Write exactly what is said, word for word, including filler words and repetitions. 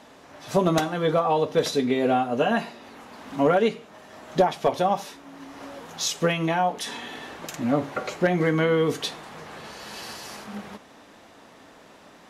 So fundamentally we've got all the piston gear out of there already, dashpot off, spring out, you know, spring removed.